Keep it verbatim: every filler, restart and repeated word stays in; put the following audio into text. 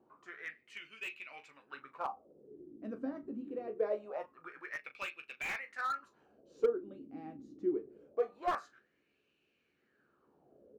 to to who they can ultimately become. And the fact that he can add value at at the plate with the bat at times certainly adds to it. But yes,